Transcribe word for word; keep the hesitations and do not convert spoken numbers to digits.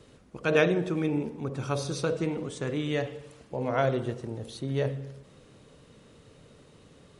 وقد علمت من متخصصة أسرية ومعالجة نفسية